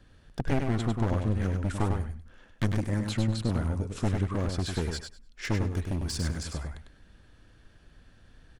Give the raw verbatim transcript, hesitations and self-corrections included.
The papers were brought and held before him, and the answering smile that flitted across his face showed that he was satisfied.